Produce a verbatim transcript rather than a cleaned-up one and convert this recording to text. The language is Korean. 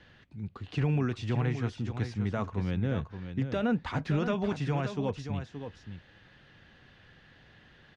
그 기록물로 지정을 기록물로 해주셨으면 좋겠습니다. 그러면은, 그러면은 일단은 다 들여다보고 지정할 수가 없으니.